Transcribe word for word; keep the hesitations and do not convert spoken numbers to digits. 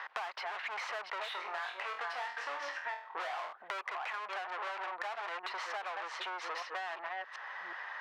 But if he said they should not pay the taxes, well, they could count on the Roman governor to settle with Jesus then.